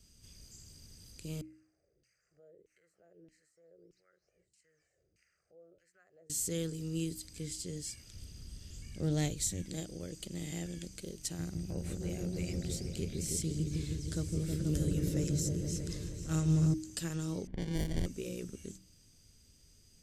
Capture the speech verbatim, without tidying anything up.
Can, but it's not necessarily work. It's just, well, it's not necessarily music. It's just relaxing, networking, and having a good time. Hopefully, I'll be able to get to see a couple of familiar faces. I'm um, kind of hoping that I'll be able to